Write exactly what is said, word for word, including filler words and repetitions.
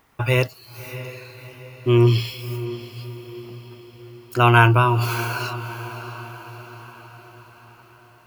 เพชร อืม รอนานเปล่า?